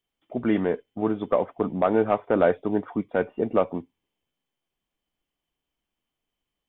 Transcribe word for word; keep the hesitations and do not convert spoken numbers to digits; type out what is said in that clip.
Probleme, wurde sogar aufgrund mangelhafter Leistungen frühzeitig entlassen.